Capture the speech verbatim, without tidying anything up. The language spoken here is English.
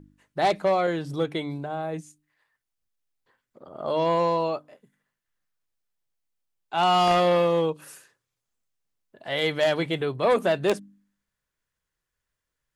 That car is looking nice. Oh, oh. Hey man, we can do both at this